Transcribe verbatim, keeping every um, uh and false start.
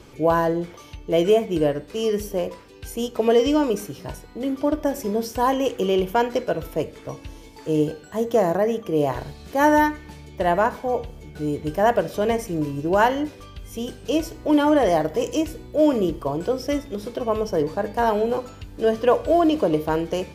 cual. La idea es divertirse, ¿sí? Como le digo a mis hijas, no importa si no sale el elefante perfecto, eh, hay que agarrar y crear. Cada trabajo de, de cada persona es individual, ¿sí? Es una obra de arte, es único. Entonces nosotros vamos a dibujar cada uno nuestro único elefante